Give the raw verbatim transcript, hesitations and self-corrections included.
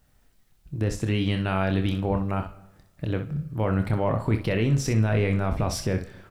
destillerierna eller vingårdarna eller vad det nu kan vara skickar in sina egna flaskor